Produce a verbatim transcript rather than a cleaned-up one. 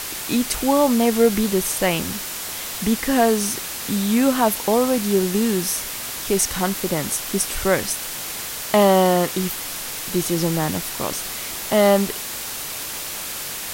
it will never be the same, because you have already lost his confidence, his trust, and if this is a man, of course, and